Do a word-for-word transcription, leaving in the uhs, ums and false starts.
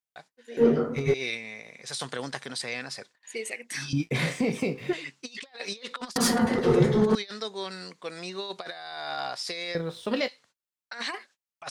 Sí. Eh, esas son preguntas que no se deben hacer. Sí, exacto. Y, y claro, y él como se estuvo estudiando con, conmigo para ser sommelier. Ajá.